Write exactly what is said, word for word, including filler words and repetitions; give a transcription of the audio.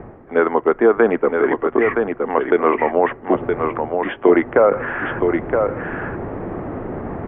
Η Νέα Δημοκρατία δεν ήταν περίπατος. Είμαστε ένας νομός που ιστορικά, ιστορικά